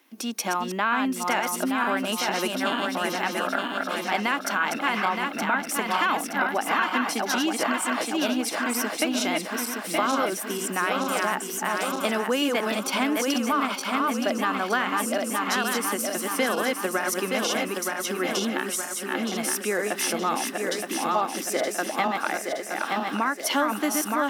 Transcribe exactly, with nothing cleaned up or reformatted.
detail nine steps of coronation of a king or an emperor, and that time, and how Mark's account of what happened to Jesus in his crucifixion follows these nine steps in a way that intends to mock, but nonetheless, Jesus has fulfilled the rescue mission to redeem us in a spirit of shalom, the opposite of empire. Mark tells this